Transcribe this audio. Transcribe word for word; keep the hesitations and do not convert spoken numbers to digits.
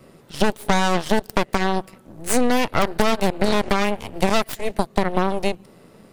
Jeux de fort, jeux de pétanque, dîner hot dog et blé bank gratuit pour tout le monde.